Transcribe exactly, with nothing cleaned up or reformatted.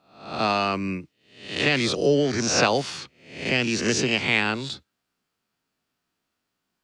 Um, and he's old himself, and he's missing a hand.